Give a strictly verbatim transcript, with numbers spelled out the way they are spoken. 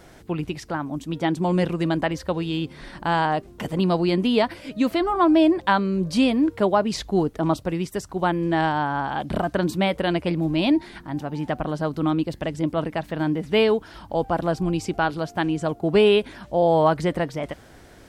polítics, clar, amb uns mitjans molt més rudimentaris que, avui, eh, que tenim avui en dia, i ho fem normalment amb gent que ho ha viscut, amb els periodistes que ho van eh, retransmetre en aquell moment. Ens va visitar per les autonòmiques, per exemple, el Ricard Fernández Deu, o per les municipals, les Tanis Alcover, o etcètera, etcètera.